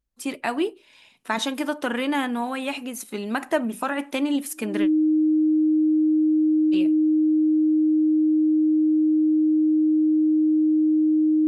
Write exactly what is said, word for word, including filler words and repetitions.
كتير قوي. فعشان كده اضطرينا ان هو يحجز في المكتب الفرع التاني اللي في اسكندرية.